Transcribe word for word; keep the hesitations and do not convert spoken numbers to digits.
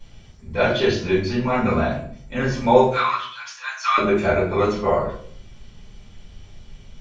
Duchess lives in Wonderland, in a small village just outside the caterpillar's forest.